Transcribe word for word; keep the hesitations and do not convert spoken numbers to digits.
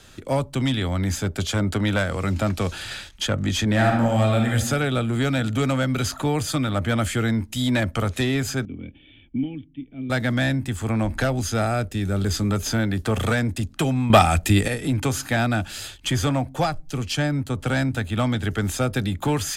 otto milioni settecentomila euro. Intanto ci avviciniamo all'anniversario dell'alluvione del due novembre scorso nella piana fiorentina e pratese, dove molti allagamenti furono causati dall'esondazione di torrenti tombati, e in Toscana ci sono quattrocentotrenta chilometri, pensate, di corsi